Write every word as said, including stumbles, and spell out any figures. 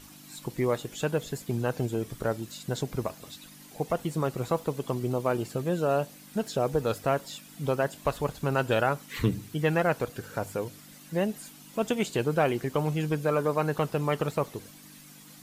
skupiła się przede wszystkim na tym, żeby poprawić naszą prywatność. Chłopaki z Microsoftu wykombinowali sobie, że no trzeba by dostać, dodać password managera i generator tych haseł. Więc oczywiście dodali, tylko musisz być zalogowany kontem Microsoftu.